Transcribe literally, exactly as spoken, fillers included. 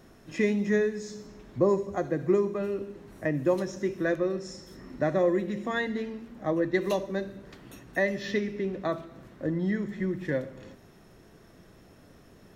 Changes both at the global and domestic levels that are redefining our development and shaping up a new future